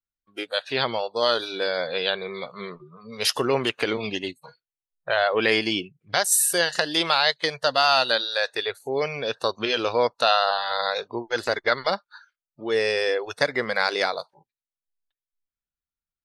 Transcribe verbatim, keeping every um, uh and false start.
بيبقى فيها موضوع ال- يعني م- م- مش كلهم بيتكلموا انجليزي، آه، قليلين. بس خليه معاك انت بقى على التليفون التطبيق اللي هو بتاع جوجل ترجمة و... وترجم من عليه على طول.